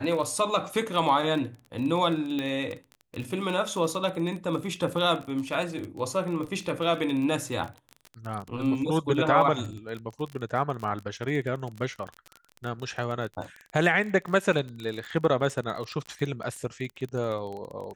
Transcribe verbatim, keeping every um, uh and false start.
يعني وصل لك فكره معينه ان هو ال- الفيلم نفسه وصل لك ان انت مفيش تفرقه ب- مش عايز وصل لك ان مفيش تفرقه بين الناس يعني نعم، الناس المفروض كلها بنتعامل واحد. المفروض بنتعامل مع البشرية كأنهم بشر، نعم مش حيوانات. هل عندك مثلا الخبرة مثلا، أو شفت فيلم أثر فيك كده، أو أو